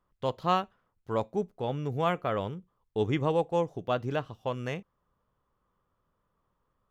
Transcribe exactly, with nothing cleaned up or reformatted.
তথা প্ৰকোপ কম নোহোৱাৰ কাৰণ অভিভাৱকৰ সোপাঢিলা শাসন নে